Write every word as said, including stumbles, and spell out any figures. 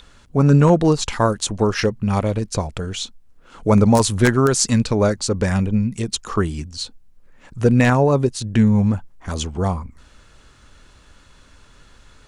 When the noblest hearts worship not at its altars, when the most vigorous intellects abandon its creeds, the knell of its doom has rung.